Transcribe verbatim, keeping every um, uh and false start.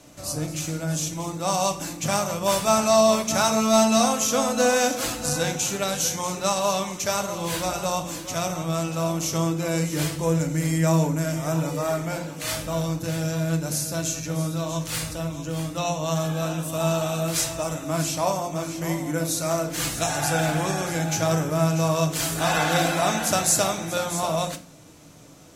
ذکرش مدام کرب و بلا کربلا شده، ذکرش مدام کرب و بلا کربلا شده. یک گل میانه حلقه داده، دستش جدا تن جدا اول فصل بر مشامم میرسد لحظه روی کربلا. هر دلم ترسم به ما